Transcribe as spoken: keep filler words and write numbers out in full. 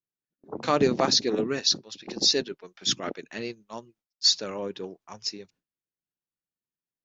Cardiovascular risk must be considered when prescribing any non-steroidal anti-inflammatory.